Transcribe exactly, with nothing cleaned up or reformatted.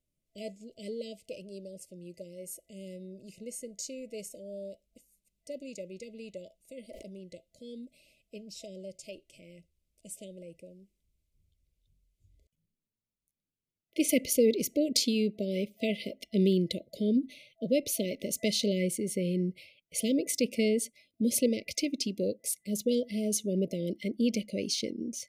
I I love getting emails from you guys. Um, you can listen to this on w w w dot farhat amin dot com. Inshallah, take care. Assalamu alaikum. This episode is brought to you by farhat amin dot com, a website that specialises in Islamic stickers, Muslim activity books, as well as Ramadan and Eid decorations.